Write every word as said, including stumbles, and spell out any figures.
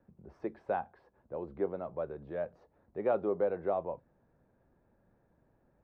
the six sacks that was given up by the Jets. They got to do a better job of